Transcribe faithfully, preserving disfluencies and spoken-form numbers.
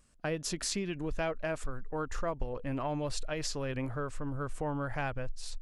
I had succeeded without effort or trouble in almost isolating her from her former habits.